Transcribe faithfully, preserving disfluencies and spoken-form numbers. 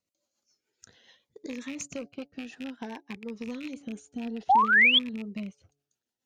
Il reste quelques jours à Mauvezin et s'installe finalement à Lambèze.